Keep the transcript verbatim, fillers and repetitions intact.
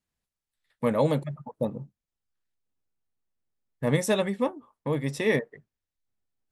Bueno, aún me encuentro buscando. ¿También está la misma? Uy, qué chévere.